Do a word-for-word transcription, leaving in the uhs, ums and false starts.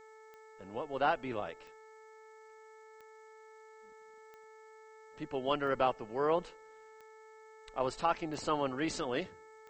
And what will that be like? People wonder about the world. I was talking to someone recently